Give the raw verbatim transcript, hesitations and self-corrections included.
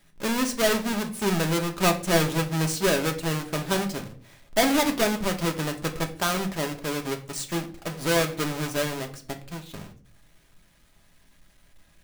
In this way he had seen the little cortege of Monsieur return from hunting, then had again partaken of the profound tranquillity of the street, absorbed in his own expectations.